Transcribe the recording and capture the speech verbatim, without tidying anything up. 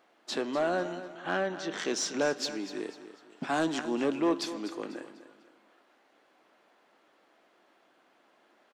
چه من پنج خصلت میده، پنج گونه لطف میکنه.